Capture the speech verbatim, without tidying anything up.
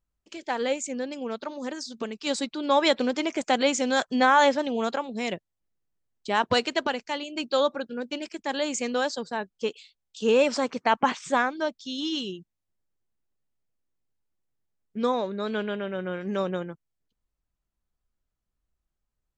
que estarle diciendo a ninguna otra mujer. Se supone que yo soy tu novia, tú no tienes que estarle diciendo nada de eso a ninguna otra mujer. Ya, puede que te parezca linda y todo, pero tú no tienes que estarle diciendo eso. O sea, ¿qué, qué? O sea, ¿qué está pasando aquí? No, no, no, no, no, no, no, no, no, no.